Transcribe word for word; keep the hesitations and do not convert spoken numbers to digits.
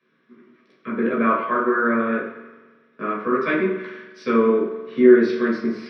a bit about hardware uh, uh, prototyping. So here is, for instance,